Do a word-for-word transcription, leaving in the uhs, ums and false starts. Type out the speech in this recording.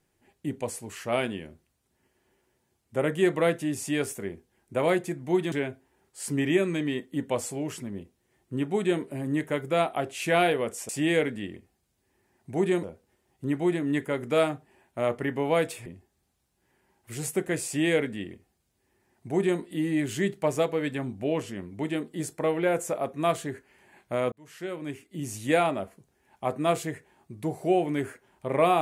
и послушанию. Дорогие братья и сестры, давайте будем же смиренными и послушными, не будем никогда отчаиваться в сердии, будем, не будем никогда а, пребывать в жестокосердии, будем и жить по заповедям Божьим, будем исправляться от наших а, душевных изъянов, от наших духовных ран.